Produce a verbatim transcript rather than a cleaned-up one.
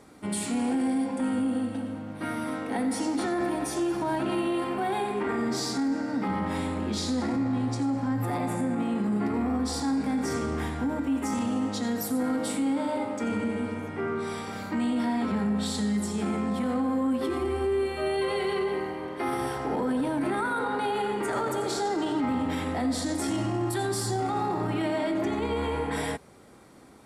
确定感情这片奇花已毁了生灵，你是很美，就怕再次没有多伤感情，不必急着做决定。你还有时间犹豫，我要让你走进生命里，但是请遵守约定。